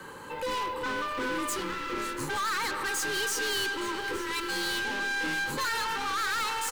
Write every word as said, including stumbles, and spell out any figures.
赶快回家，欢欢喜喜过个年，欢欢